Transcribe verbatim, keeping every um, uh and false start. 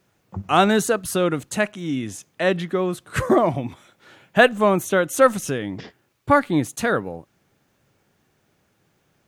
On this episode of Techies, Edge goes chrome. Headphones start surfacing. Parking is terrible.